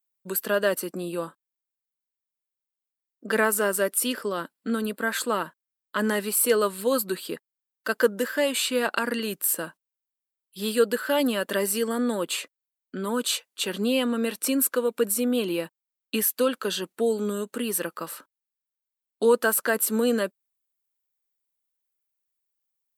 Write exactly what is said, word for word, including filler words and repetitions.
бы страдать от нее. Гроза затихла, но не прошла. Она висела в воздухе, как отдыхающая орлица. Ее дыхание отразило ночь. Ночь чернее мамертинского подземелья и столько же полную призраков. О, тоска тьмы на